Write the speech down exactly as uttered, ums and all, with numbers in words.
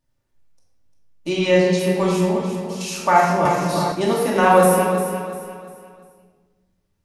E a gente ficou juntos quatro anos. E no final, assim,